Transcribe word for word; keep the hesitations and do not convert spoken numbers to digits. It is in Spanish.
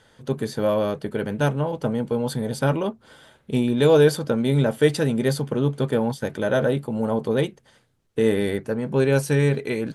que se va a incrementar, ¿no? También podemos ingresarlo. Y luego de eso también la fecha de ingreso producto que vamos a declarar ahí como un autodate. Eh, también podría ser el